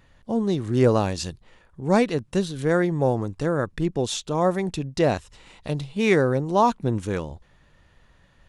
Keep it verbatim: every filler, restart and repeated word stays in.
Only realize it. Right at this very moment, there are people starving to death, and here in Lockmanville.